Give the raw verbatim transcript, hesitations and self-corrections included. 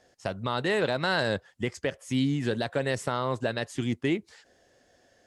Ça demandait vraiment euh, de l'expertise, de la connaissance, de la maturité.